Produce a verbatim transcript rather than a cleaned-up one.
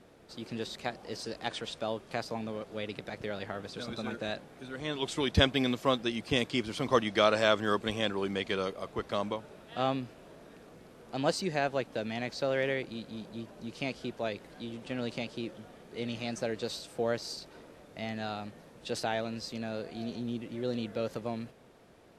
So you can just cast, it's an extra spell cast along the way to get back the early harvest or now, something there, like that. Is there a hand that looks really tempting in the front that you can't keep? Is there some card you got to have in your opening hand to really make it a, a quick combo? Um, unless you have like the Mana Accelerator, you, you, you can't keep like, you generally can't keep any hands that are just forests and um, just islands. You know, you, you, need, you really need both of them.